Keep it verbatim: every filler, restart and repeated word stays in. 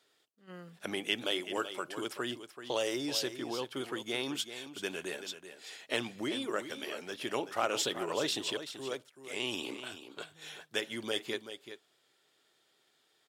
I mean, it may work for two or three plays, if you will, two or three games, but then it ends. And we recommend that you don't try to save your relationship through a game, that you make it